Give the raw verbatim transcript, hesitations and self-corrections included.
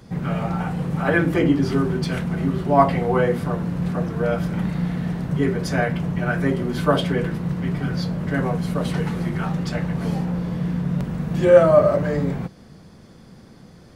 Uh, I didn't think he deserved a tech, but he was walking away from, from the ref and gave a tech, and I think he was frustrated because Draymond was frustrated because he got the technical. Yeah, I mean,